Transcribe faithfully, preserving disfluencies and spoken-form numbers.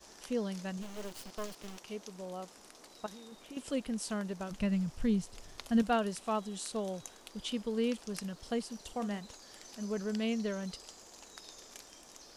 feeling than he would have supposed him capable of, but he was chiefly concerned about getting a priest, and about his father's soul, which he believed was in a place of torment, and would remain there until